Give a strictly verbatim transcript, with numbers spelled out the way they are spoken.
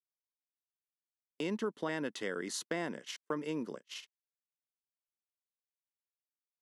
Interplanetary Spanish from English.